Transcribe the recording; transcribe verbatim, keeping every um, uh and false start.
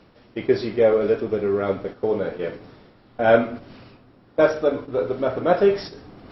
because you go a little bit around the corner here. Um, that's the, the, the mathematics.